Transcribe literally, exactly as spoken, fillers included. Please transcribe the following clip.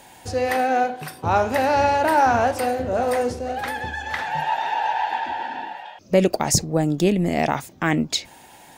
በሉቃስ ወንጌል ምዕራፍ አንድ